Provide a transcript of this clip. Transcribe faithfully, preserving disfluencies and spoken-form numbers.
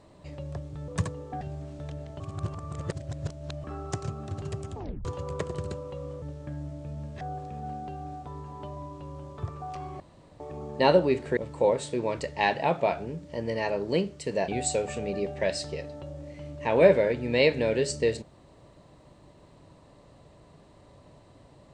Now that we've created, of course, we want to add our button and then add a link to that new social media press kit. However, you may have noticed there's